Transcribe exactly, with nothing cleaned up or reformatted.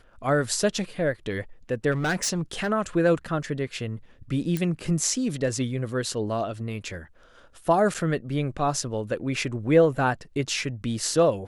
are of such a character that their maxim cannot without contradiction be even conceived as a universal law of nature, far from it being possible that we should will that it should be so,